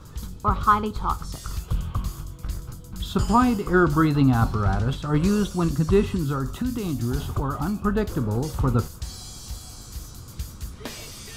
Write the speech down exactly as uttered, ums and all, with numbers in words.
or highly toxic. Supplied air-breathing apparatus are used when conditions are too dangerous or unpredictable for the